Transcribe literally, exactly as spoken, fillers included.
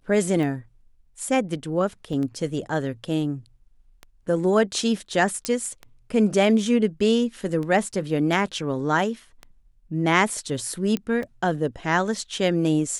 "Prisoner," said the Dwarf King to the other king, "the Lord Chief Justice condemns you to be, for the rest of your natural life, Master Sweeper of the palace chimneys."